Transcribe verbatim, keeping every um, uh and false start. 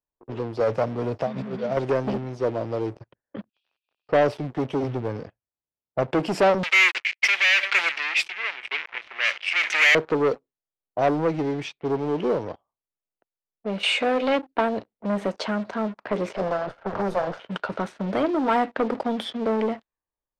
Buldum zaten böyle tam böyle ergenliğimin zamanlarıydı. Kasım götürdü beni. Ha, peki sen çok ayakkabı değiştiriyor musun? Mesela sürekli ayakkabı alma gibi bir durumun oluyor mu? E şöyle ben mesela çantam kaliteli olsun, az olsun kafasındayım ama ayakkabı konusunda öyle